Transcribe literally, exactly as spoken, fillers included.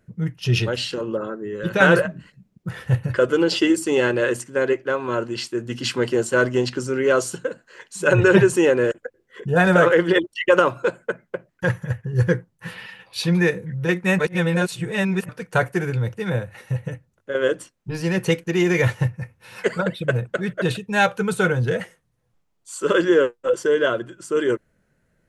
Üç çeşit. Maşallah abi Bir ya. tanesi Her kadının şeyisin yani. Eskiden reklam vardı işte, dikiş makinesi her genç kızın rüyası. Sen de öylesin yani. yani Tam bak evlenecek adam. şimdi beklenti nasıl en bir yaptık takdir edilmek değil mi? Evet. Biz yine tekleri yedik. Bak şimdi üç çeşit ne yaptığımı sor önce. Söylüyor. Söyle abi. Soruyorum.